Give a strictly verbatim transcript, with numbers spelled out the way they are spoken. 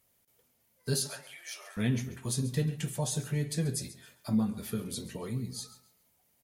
This unusual arrangement was intended to foster creativity among the firm's employees.